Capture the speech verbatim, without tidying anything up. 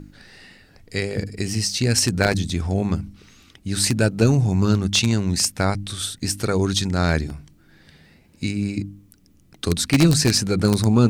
É, existia a cidade de Roma e o cidadão romano tinha um status extraordinário. E todos queriam ser cidadãos romanos.